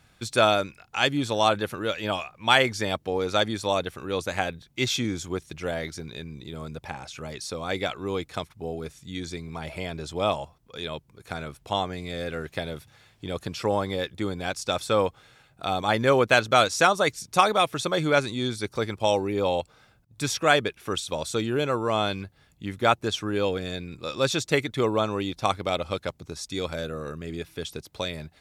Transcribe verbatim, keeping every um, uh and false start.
Just um, I've used a lot of different reels. You know, my example is I've used a lot of different reels that had issues with the drags in, in you know in the past, right? So I got really comfortable with using my hand as well. You know, kind of palming it or kind of you know controlling it, doing that stuff. So um, I know what that's about. It sounds like talk about for somebody who hasn't used a Click and Paul reel. Describe it first of all. So you're in a run. You've got this reel in. Let's just take it to a run where you talk about a hookup with a steelhead or maybe a fish that's playing.